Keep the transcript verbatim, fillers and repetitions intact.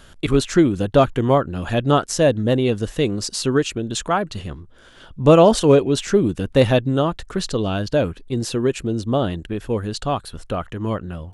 It was true that Doctor Martineau had not said many of the things Sir Richmond described to him, but also it was true that they had not crystallized out in Sir Richmond's mind before his talks with Doctor Martineau.